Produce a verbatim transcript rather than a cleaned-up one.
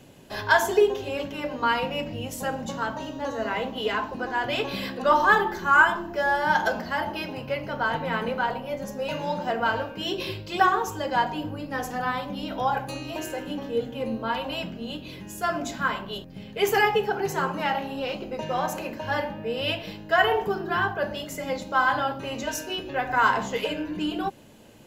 असली खेल के मायने भी समझाती नजर आएंगी। आपको बता दें गौहर खान का घर के वीकेंड कबार में आने वाली है, जिसमें वो घर वालों की क्लास लगाती हुई नजर आएंगी और उन्हें सही खेल के मायने भी समझाएंगी। इस तरह की खबरें सामने आ रही है कि बिग बॉस के घर में करण कुंद्रा, प्रतीक सहजपाल और तेजस्वी प्रकाश इन तीनों